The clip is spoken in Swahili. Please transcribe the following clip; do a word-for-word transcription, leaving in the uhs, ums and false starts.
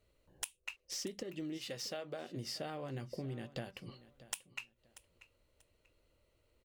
Sita jumlisha saba ni sawa na kumi na tatu.